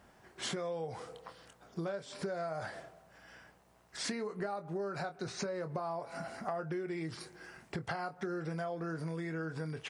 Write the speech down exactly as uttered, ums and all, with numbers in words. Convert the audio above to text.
So let's uh, see what God's Word has to say about our duties to pastors and elders and leaders in the church.